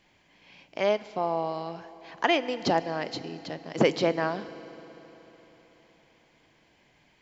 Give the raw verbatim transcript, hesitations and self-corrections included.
And then for, I like the name Jana actually, Jana. Is that Jenna?